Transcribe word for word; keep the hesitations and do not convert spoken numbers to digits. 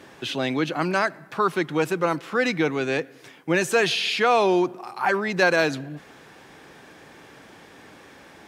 English language. I'm not perfect with it, but I'm pretty good with it. When it says show, I read that as